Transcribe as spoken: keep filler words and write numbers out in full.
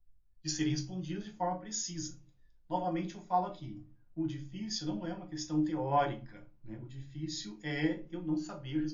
de serem respondidos de forma precisa. Novamente eu falo aqui, o difícil não é uma questão teórica, né? O difícil é eu não saber responder.